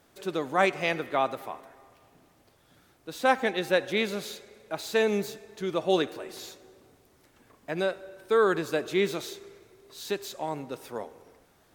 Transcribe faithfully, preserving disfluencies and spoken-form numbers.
to the right hand of God the Father. The second is that Jesus ascends to the holy place. And the third is that Jesus sits on the throne.